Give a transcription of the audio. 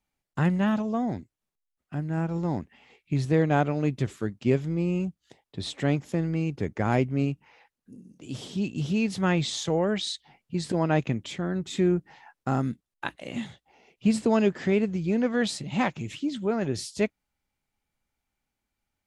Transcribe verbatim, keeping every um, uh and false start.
I'm not alone. I'm not alone. He's there not only to forgive me, to strengthen me, to guide me. He he's my source. He's the one I can turn to. Um, I, he's the one who created the universe. Heck, if he's willing to stick